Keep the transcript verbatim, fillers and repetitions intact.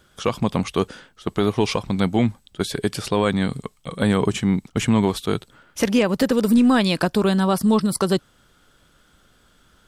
к шахматам, что, что произошел шахматный бум. То есть эти слова, они, они очень, очень многого стоят. Сергей, а вот это вот внимание, которое на вас, можно сказать,